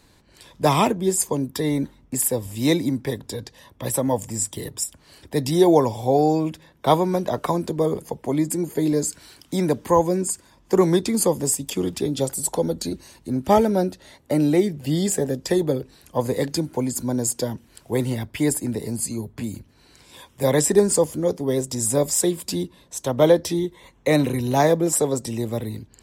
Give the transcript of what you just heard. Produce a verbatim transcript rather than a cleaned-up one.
The Hartbeesfontein is severely impacted by some of these gaps. The D A will hold government accountable for policing failures in the province through meetings of the Security and Justice Committee in Parliament and lay these at the table of the acting police minister when he appears in the N C O P. The residents of North West deserve safety, stability, and reliable service delivery.